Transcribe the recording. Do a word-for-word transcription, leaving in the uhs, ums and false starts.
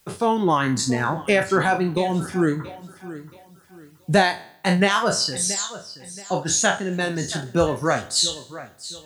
phone lines now after having gone through that analysis of the Second Amendment to the Bill of Rights.